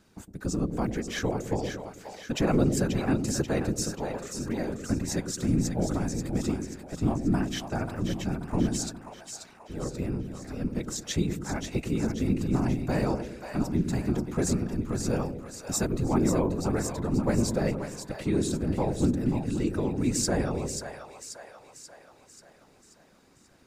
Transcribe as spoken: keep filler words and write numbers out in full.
because of a budget shortfall. The chairman said the anticipated support from Rio twenty sixteen organising committee had not matched that which had promised. European Olympics chief Pat Hickey has been denied bail and has been taken to prison in Brazil. The seventy-one-year-old was arrested on Wednesday, accused of involvement in the illegal resale